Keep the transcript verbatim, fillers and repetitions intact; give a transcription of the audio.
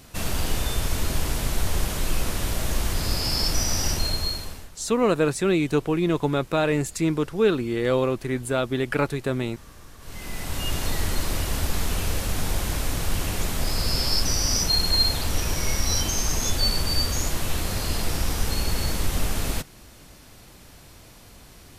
Solo la versione di Topolino come appare in Steamboat Willie è ora utilizzabile gratuitamente.